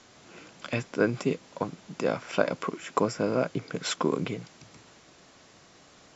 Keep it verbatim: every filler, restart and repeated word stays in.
as the day of their flight approached Gonzalez emailed school again